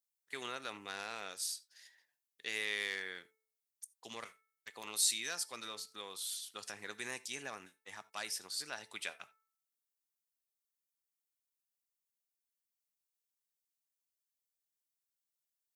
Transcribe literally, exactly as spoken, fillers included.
que una de las más eh, como reconocidas cuando los, los, los extranjeros vienen aquí es la bandeja paisa. No sé si la has escuchado.